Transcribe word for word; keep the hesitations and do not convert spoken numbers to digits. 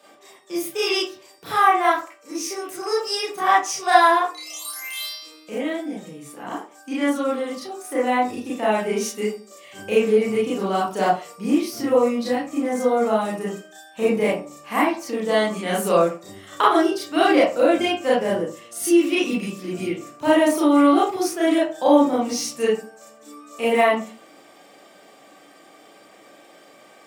Üstelik parlak, ışıltılı bir taçla. Eren'le Feyza, dinozorları çok seven iki kardeşti. Evlerindeki dolapta bir sürü oyuncak dinozor vardı. Hem de her türden dinozor. Ama hiç böyle ördek gagalı, sivri ibikli bir Parasaurolophus'ları olmamıştı. Eren